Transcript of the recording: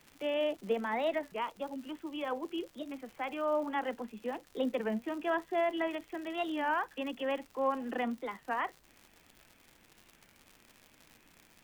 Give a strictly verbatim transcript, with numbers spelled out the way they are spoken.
de maderos ya, ya cumplió su vida útil y es necesario una reposición. La intervención que va a hacer la Dirección de Vialidad tiene que ver con reemplazar